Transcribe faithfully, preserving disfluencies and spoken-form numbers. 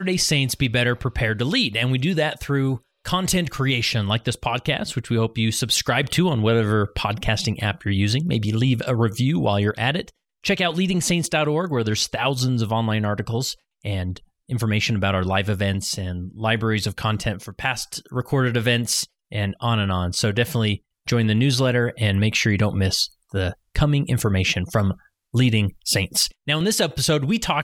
Latter-day Saints be better prepared to lead. And we do that through content creation like this podcast, which we hope you subscribe to on whatever podcasting app you're using. Maybe leave a review while you're at it. Check out leading saints dot org, where there's thousands of online articles and information about our live events and libraries of content for past recorded events and on and on. So definitely join the newsletter and make sure you don't miss the coming information from Leading Saints. Now, in this episode, we talk